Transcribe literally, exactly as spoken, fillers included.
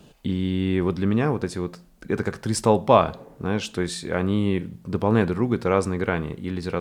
И вот для меня вот эти вот, это как три столпа, знаешь, то есть они дополняют друг друга, это разные грани. И литература,